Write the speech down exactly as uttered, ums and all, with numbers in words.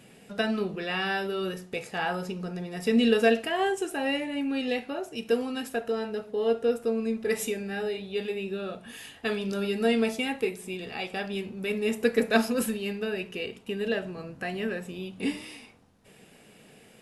tan nublado, despejado, sin contaminación, y los alcanzas a ver ahí muy lejos, y todo el mundo está tomando fotos, todo el mundo impresionado, y yo le digo a mi novio, no, imagínate si acá ven, ven esto que estamos viendo, de que tiene las montañas así